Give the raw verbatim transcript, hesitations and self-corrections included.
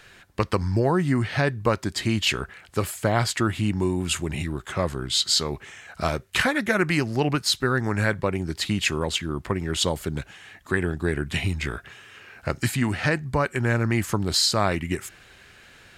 But the more you headbutt the teacher, the faster he moves when he recovers. So uh, kind of got to be a little bit sparing when headbutting the teacher, or else you're putting yourself in greater and greater danger. Uh, if you headbutt an enemy from the side, you get